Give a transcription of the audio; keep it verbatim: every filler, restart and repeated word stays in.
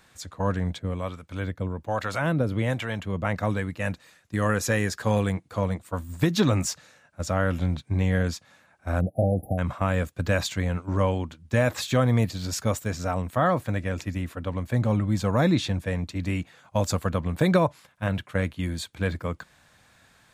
It's according to a lot of the political reporters. And as we enter into a bank holiday weekend, the R S A is calling calling for vigilance as Ireland nears an all-time high of pedestrian road deaths. Joining me to discuss this is Alan Farrell, Fine Gael T D for Dublin Fingal, Louise O'Reilly, Sinn Féin T D, also for Dublin Fingal, and Craig Hughes, political